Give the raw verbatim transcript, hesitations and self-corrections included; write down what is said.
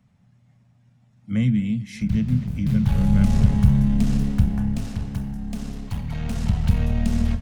Maybe she didn't even remember.